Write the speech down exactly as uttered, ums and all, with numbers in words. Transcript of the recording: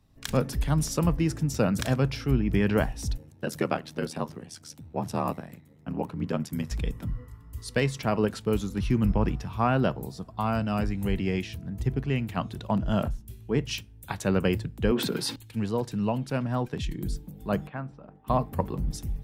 But can some of these concerns ever truly be addressed? Let's go back to those health risks. What are they, and what can be done to mitigate them? Space travel exposes the human body to higher levels of ionizing radiation than typically encountered on Earth, which, at elevated doses, can result in long-term health issues like cancer, heart problems,